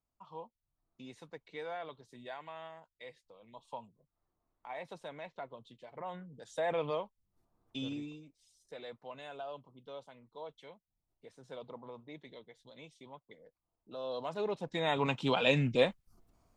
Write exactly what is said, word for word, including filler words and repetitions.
ajo y eso te queda lo que se llama esto, el mofongo. A eso se mezcla con chicharrón de cerdo Qué rico. y se le pone al lado un poquito de sancocho, que ese es el otro plato típico que es buenísimo, que lo más seguro ustedes tienen algún equivalente.